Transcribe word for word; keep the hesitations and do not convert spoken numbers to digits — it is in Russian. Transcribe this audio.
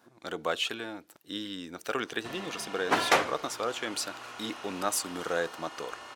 рыбачили. И на второй или третий день уже собираемся все обратно, сворачиваемся, и у нас умирает мотор.